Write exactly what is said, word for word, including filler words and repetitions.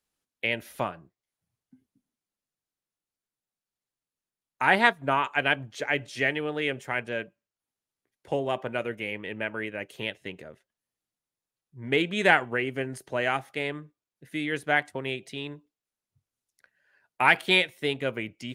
and fun. I have not, and I'm I genuinely am trying to pull up another game in memory that I can't think of. Maybe that Ravens playoff game a few years back, twenty eighteen. I can't think of a defense